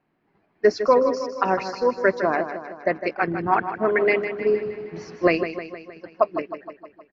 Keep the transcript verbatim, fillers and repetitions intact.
The scrolls are so fragile that they are not permanently displayed to the public.